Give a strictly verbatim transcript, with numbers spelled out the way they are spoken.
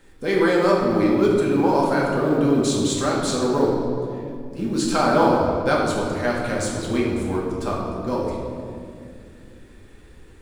They ran up and we lifted him off after undoing some straps and a rope. He was tied on. That was what the half-caste was waiting for at the top of the gully.